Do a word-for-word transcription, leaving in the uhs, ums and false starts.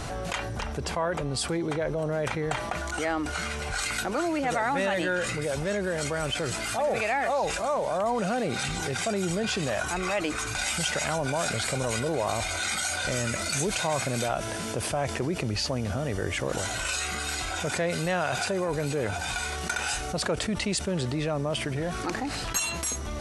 the tart and the sweet we got going right here. Yum. I remember we have we our own vinegar, honey. We got vinegar and brown sugar. Oh, we get ours? oh, oh, our own honey. It's funny you mentioned that. I'm ready. Mister Alan Martin is coming over in a little while, and we're talking about the fact that we can be slinging honey very shortly. Okay, now I'll tell you what we're going to do. Let's go two teaspoons of Dijon mustard here. Okay.